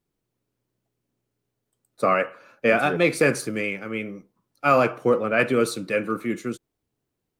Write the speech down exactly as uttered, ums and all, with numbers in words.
Sorry. Yeah, That's that good. makes sense to me. I mean, I like Portland. I do have some Denver futures.